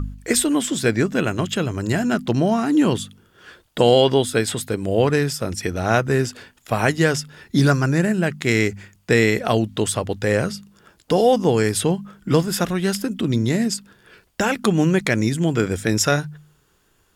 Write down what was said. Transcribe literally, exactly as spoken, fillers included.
Eso no sucedió de la noche a la mañana, tomó años. Todos esos temores, ansiedades, fallas y la manera en la que te autosaboteas, todo eso lo desarrollaste en tu niñez, tal como un mecanismo de defensa